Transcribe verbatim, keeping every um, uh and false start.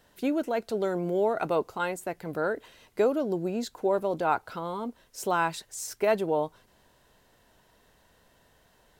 If you would like to learn more about Clients That Convert, go to louisecorville dot com slash schedule.